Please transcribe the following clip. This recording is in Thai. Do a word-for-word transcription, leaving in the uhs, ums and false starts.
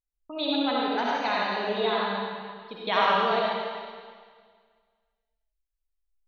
พรุ่งนี้มันวันหยุดราชการกันหรือยังหยุดยาวด้วย